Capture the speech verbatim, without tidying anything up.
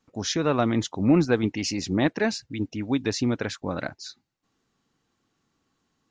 Equació d'elements comuns de vint-i-sis metres, vint-i-vuit decímetres quadrats.